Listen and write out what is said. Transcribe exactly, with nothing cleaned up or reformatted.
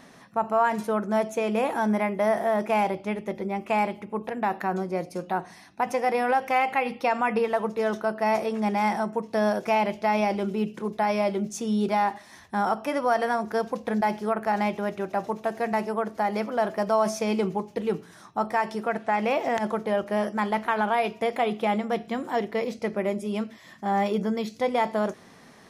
പപ്പ വാങ്ങിച്ചു കൊടുന്ന് വെച്ചാൽ ഒന്ന് രണ്ട് ക്യാരറ്റ് എടുത്തിട്ട് ഞാൻ ക്യാരറ്റ് പുട്ട് ഉണ്ടാക്കാമെന്ന് വിചാരിച്ചു കേട്ടോ. പച്ചക്കറികളൊക്കെ കഴിക്കാൻ മടിയുള്ള കുട്ടികൾക്കൊക്കെ ഇങ്ങനെ പുട്ട്, ക്യാരറ്റ് ആയാലും ബീട്രൂട്ട് ആയാലും ചീര ഒക്കെ ഇതുപോലെ നമുക്ക് പുട്ടുണ്ടാക്കി കൊടുക്കാനായിട്ട് പറ്റും കേട്ടോ. പുട്ടൊക്കെ ഉണ്ടാക്കി കൊടുത്താൽ പിള്ളേർക്ക് ദോശയിലും പുട്ടിലും ഒക്കെ ആക്കി കൊടുത്താൽ കുട്ടികൾക്ക് നല്ല കളറായിട്ട് കഴിക്കാനും പറ്റും, അവർക്ക് ഇഷ്ടപ്പെടുകയും ചെയ്യും. ഇതൊന്നും ഇഷ്ടമില്ലാത്തവർ